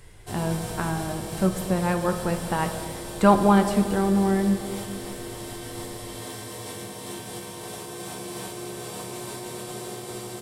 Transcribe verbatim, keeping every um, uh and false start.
of uh, folks that I work with that don't want to toot their own horn.